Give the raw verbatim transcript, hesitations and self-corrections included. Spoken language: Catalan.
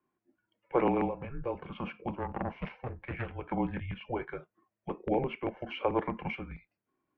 Paral·lelament, d'altres esquadrons russos flanquegen la cavalleria sueca, la qual es veu forçada a retrocedir.